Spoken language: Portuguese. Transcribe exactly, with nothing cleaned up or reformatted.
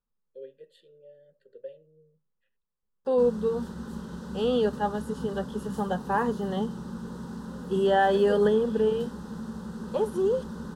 Oi, gatinha, tudo bem? Tudo. Hein, eu tava assistindo aqui Sessão da Tarde, né? E aí eu lembrei. Existe.